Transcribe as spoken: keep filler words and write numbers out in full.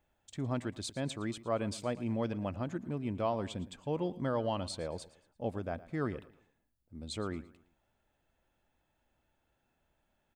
two hundred dispensaries brought in slightly more than one hundred million dollars in total marijuana sales over that period. The Missouri